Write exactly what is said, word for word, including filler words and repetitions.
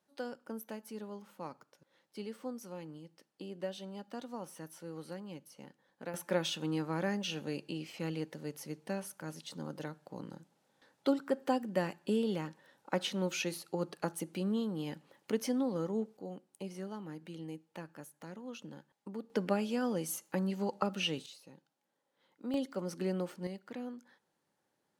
констатировал факт. Телефон звонит и даже не оторвался от своего занятия – раскрашивания в оранжевые и фиолетовые цвета сказочного дракона. Только тогда Эля, очнувшись от оцепенения, протянула руку и взяла мобильный так осторожно, будто боялась о него обжечься. Мельком взглянув на экран,